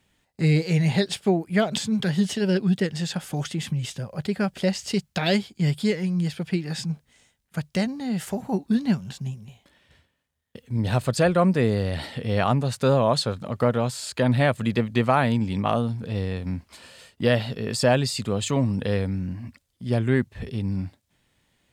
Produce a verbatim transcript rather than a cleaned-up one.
Ane Halsboe Jørgensen, der hidtil har været uddannelses- og forskningsminister, og det gør plads til dig i regeringen, Jesper Petersen. Hvordan foregår udnævnelsen egentlig? Jeg har fortalt om det andre steder også, og gør det også gerne her, fordi det, det var egentlig en meget øh, ja, særlig situation. Jeg løb en